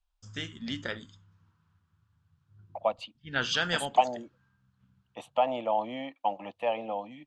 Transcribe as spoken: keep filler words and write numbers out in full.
C'est l'Italie, Croatie. qui n'a jamais remporté. Espagne, Espagne, ils l'ont eu. Angleterre, ils l'ont eu.